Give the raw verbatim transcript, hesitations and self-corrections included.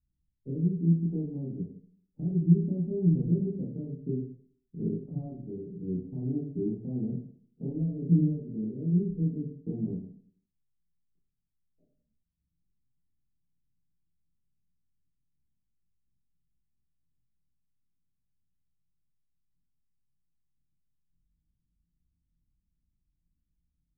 Öyle hiç değişik olmazdı. Hani büyükbaş olmadı mutlaka işte e, kazdı, e, tavuktu falan. Onların etini yerdik yani. Evde hiç de değişik olmazdı.